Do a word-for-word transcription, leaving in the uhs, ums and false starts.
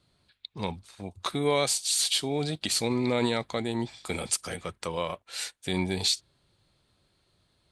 まあ、僕は正直そんなにアカデミックな使い方は全然し